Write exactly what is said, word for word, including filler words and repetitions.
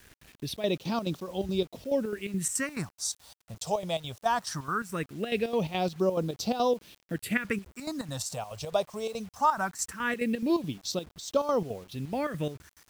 despite accounting for only a quarter in sales. And toy manufacturers like Lego, Hasbro, and Mattel are tapping into nostalgia by creating products tied into movies like Star Wars and Marvel